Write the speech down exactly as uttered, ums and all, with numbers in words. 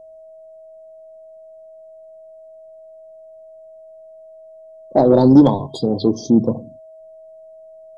Eh, grandi macchine sono uscite.